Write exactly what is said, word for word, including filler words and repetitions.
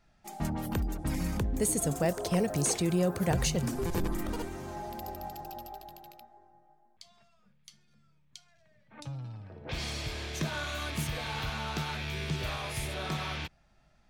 This is a Web Canopy Studio production.